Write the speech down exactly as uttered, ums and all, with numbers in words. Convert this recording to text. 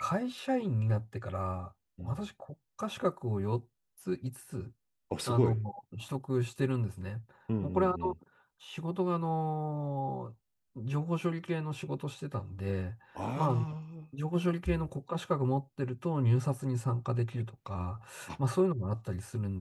会社員になってから、うん。私国家資格をよっつ、いつつ、あ、すあの、ごい。取得してるんですね。うんうまあ、これはあの、んうん。仕事があの、情報処理系の仕事してたんで、まあ、あのあ情報処理系の国家資格持ってると入札に参加できるとか、あ。あ、まあそういうのがあったりするん